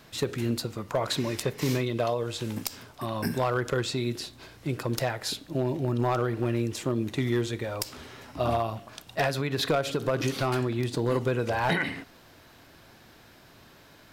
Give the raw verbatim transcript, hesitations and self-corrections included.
Recipients of approximately fifty million dollars in um, lottery proceeds, income tax on, on lottery winnings from two years ago. Uh, as we discussed at budget time, we used a little bit of that.